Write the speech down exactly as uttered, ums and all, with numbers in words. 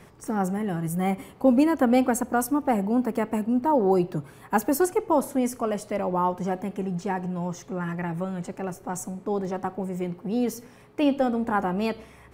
São as melhores, né? Combina também com essa próxima pergunta, que é a pergunta oito. As pessoas que possuem esse colesterol alto, já tem aquele diagnóstico lá agravante, aquela situação toda, já está convivendo com isso, tentando um tratamento.